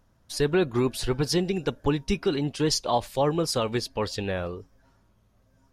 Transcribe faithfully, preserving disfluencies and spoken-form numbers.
Several groups representing the political interests of former service personnel.